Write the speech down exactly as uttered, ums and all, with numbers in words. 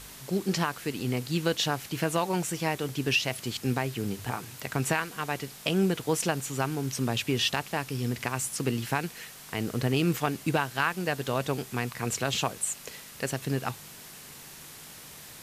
Guten Tag für die Energiewirtschaft, die Versorgungssicherheit und die Beschäftigten bei Uniper. Der Konzern arbeitet eng mit Russland zusammen, um zum Beispiel Stadtwerke hier mit Gas zu beliefern. Ein Unternehmen von überragender Bedeutung, meint Kanzler Scholz. Deshalb findet auch